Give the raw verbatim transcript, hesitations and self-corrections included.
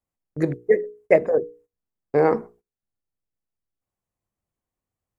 Gebirgskette. Ja.